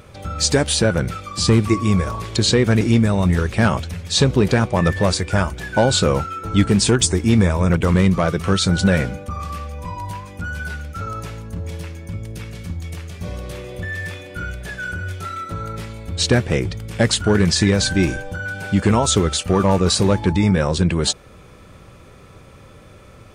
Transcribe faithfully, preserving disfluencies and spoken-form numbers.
Step seven. Save the email. To save any email on your account, simply tap on the plus account. Also, you can search the email in a domain by the person's name. Step eight. Export in C S V. You can also export all the selected emails into a